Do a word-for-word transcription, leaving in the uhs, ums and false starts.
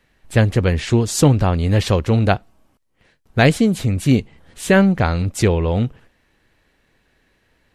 将这本书送到您的手中的。来信请寄香港九龙